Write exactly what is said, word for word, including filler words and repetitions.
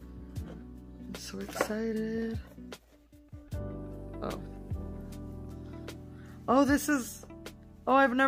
I'm so excited. Oh. Oh, this is... Oh, I've never...